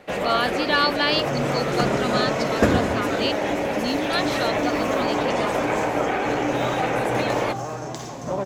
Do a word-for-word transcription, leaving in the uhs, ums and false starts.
बाजीरावलाई उनको पत्रमा छत्रसालले निम्न शब्दहरू लेखेका छन्।